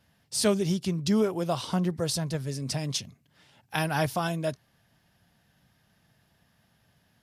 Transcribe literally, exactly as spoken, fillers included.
so that he can do it with one hundred percent of his intention. And I find that